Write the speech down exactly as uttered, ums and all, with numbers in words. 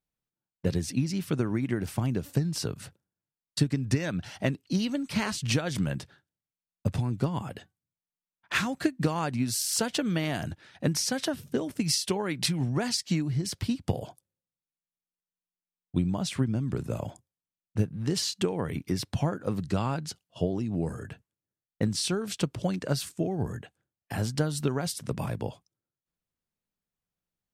that is easy for the reader to find offensive, to condemn, and even cast judgment upon God. How could God use such a man and such a filthy story to rescue his people? We must remember, though, that this story is part of God's holy word and serves to point us forward, as does the rest of the Bible.